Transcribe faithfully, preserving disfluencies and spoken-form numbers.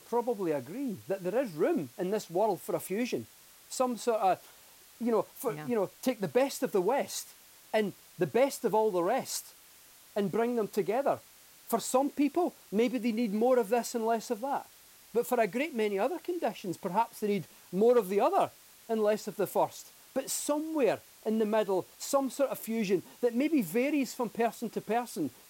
probably agree that there is room in this world for a fusion. Some sort of, you know, for, yeah. you know, take the best of the West and the best of all the rest and bring them together. For some people, maybe they need more of this and less of that. But for a great many other conditions, perhaps they need more of the other and less of the first. But somewhere in the middle, some sort of fusion that maybe varies from person to person,